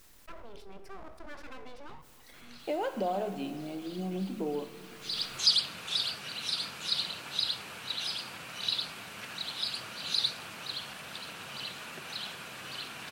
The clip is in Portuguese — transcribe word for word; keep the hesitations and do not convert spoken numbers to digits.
Disney. Tu, tu gosta da Disney? Eu adoro a Disney, a Disney é muito boa.